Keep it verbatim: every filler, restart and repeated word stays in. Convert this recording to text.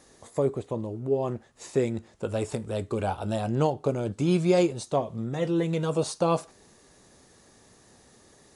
focused on the one thing that they think they're good at, and they are not going to deviate and start meddling in other stuff.